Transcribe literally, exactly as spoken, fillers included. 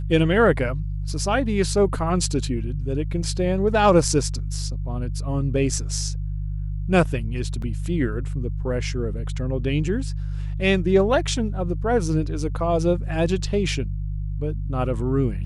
In America, society is so constituted that it can stand without assistance upon its own basis. Nothing is to be feared from the pressure of external dangers, and the election of the president is a cause of agitation, but not of ruin.